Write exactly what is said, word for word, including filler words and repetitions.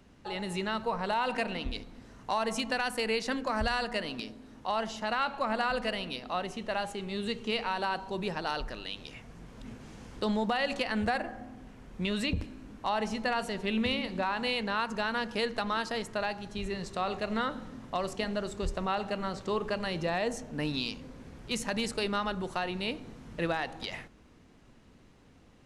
यानी ज़िना को हलाल कर लेंगे, और इसी तरह से रेशम को हलाल करेंगे, और शराब को हलाल करेंगे, और इसी तरह से म्यूज़िक के आलात को भी हलाल कर लेंगे। तो मोबाइल के अंदर म्यूज़िक और इसी तरह से फ़िल्में, गाने, नाच गाना, खेल तमाशा, इस तरह की चीज़ें इंस्टॉल करना और उसके अंदर उसको इस्तेमाल करना, स्टोर करना ये जायज़ नहीं है। इस हदीस को इमाम अल बुखारी ने रिवायत किया है।